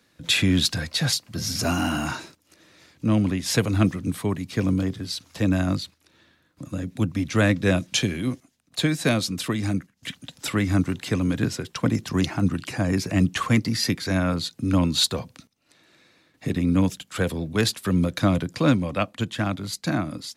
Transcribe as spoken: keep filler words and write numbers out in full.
Tuesday, just bizarre. Normally seven hundred forty kilometres, ten hours. Well, they would be dragged out to two thousand three hundred kilometres, that's twenty-three hundred kays, and twenty-six hours non-stop. Heading north to travel west from Mackay to Clermont up to Charters Towers.